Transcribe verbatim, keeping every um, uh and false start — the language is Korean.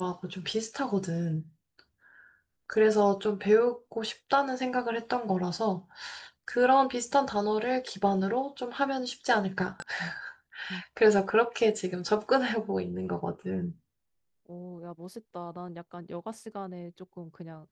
하고 좀 비슷하거든. 그래서 좀 배우고 싶다는 생각을 했던 거라서 그런 비슷한 단어를 기반으로 좀 하면 쉽지 않을까. 그래서 그렇게 지금 접근해 보고 있는 거거든. 오, 야, 멋있다. 난 약간 여가 시간에 조금 그냥